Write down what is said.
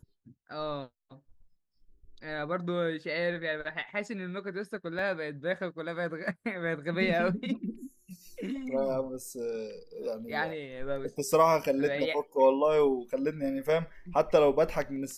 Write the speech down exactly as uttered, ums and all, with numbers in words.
اه. آه، برضو مش عارف يعني، بح- حاسس ان النكت لسه كلها بقت بايخه، وكلها بقت غ... بقت غبيه قوي. لا يا عم بس آه، يعني يعني انت بس الصراحة خلتني يعني افك والله، وخلتني يعني فاهم، حتى لو بضحك من